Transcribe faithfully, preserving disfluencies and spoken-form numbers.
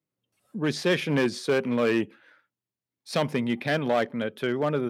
recession is certainly something you can liken it to. One of the